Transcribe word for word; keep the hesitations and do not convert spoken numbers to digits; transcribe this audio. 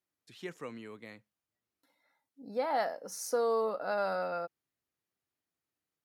to hear from you again. Yeah, so uh